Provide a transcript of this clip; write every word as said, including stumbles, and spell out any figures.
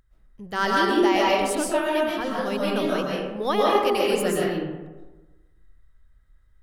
ডালিম ডায়েবেটিছৰ কাৰণে ভাল হয় নে নহয় মই আকৌ কেনেকৈ জানিম?